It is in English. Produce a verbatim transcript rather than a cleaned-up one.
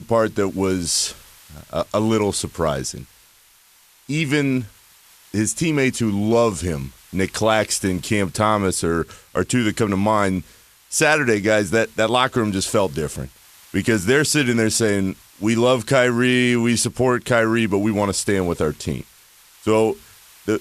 part that was a, a little surprising. Even his teammates who love him, Nick Claxton, Cam Thomas, are, are two that come to mind. Saturday, guys, that, that locker room just felt different because they're sitting there saying, we love Kyrie, we support Kyrie, but we want to stand with our team. So the